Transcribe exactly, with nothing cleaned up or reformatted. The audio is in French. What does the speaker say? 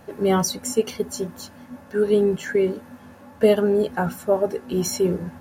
Mais un succès critique, Burning Tree, permit à Ford et C E O.